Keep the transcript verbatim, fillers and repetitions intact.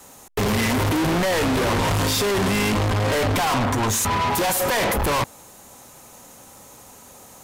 il meglio, scegli e campus ti aspetto.